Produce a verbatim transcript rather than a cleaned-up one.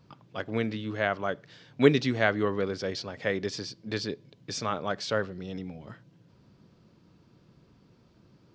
Like, when do you have, like, when did you have your realization, like, hey, this is, this is, it's not, like, serving me anymore?